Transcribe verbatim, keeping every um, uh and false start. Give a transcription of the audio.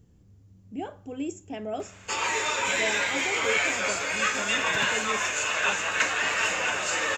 Beyond police cameras, there are other data that we cannot better use as tactics.